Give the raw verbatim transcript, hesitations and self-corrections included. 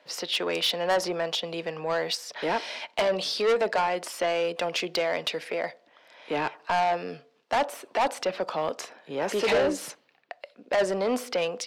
situation, and as you mentioned, even worse. Yeah. And hear the guides say, "Don't you dare interfere." Yeah. Um, that's that's difficult. Yes, because it is. As an instinct,